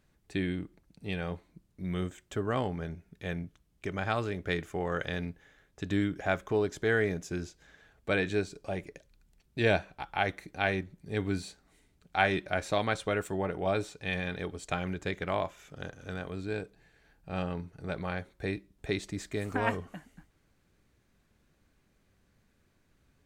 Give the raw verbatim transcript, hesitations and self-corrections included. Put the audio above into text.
to, you know, move to Rome and, and get my housing paid for and to do, have cool experiences. But it just like, yeah, I, I, it was, I, I saw my sweater for what it was, and it was time to take it off. And that was it. Um, and let my pa- pasty skin glow.